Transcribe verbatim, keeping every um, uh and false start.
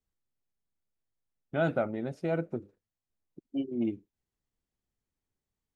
No, también es cierto. Y